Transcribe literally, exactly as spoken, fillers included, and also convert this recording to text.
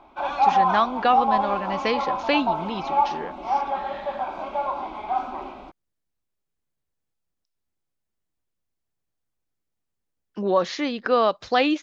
就是 non-government organization 非营利组织。我是一个 place